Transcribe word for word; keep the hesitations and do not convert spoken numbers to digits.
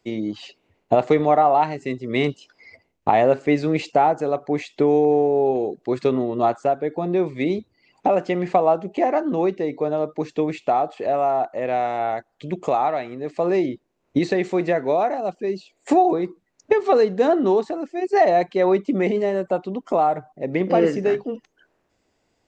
ela foi morar lá recentemente. Aí ela fez um status, ela postou, postou no, no WhatsApp, aí quando eu vi, ela tinha me falado que era noite, aí quando ela postou o status, ela era tudo claro ainda. Eu falei, isso aí foi de agora? Ela fez, foi. Eu falei, danou-se, ela fez, é, aqui é oito e meia, né, ainda tá tudo claro. É bem parecido aí Exato. com.